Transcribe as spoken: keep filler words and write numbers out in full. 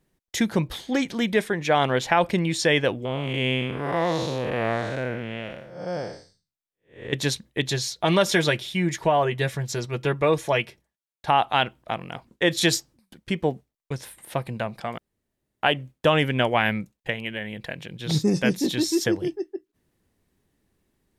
two completely different genres. How can you say that one? It just, it just, unless there's like huge quality differences, but they're both like top. I, I don't know. It's just people with fucking dumb comments. I don't even know why I'm paying it any attention. Just that's just silly.